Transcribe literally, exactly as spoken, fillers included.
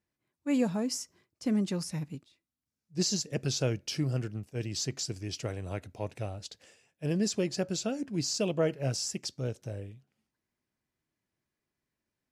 We're your hosts, Tim and Jill Savage. This is episode two hundred thirty-six of the Australian Hiker Podcast, and in this week's episode we celebrate our sixth birthday.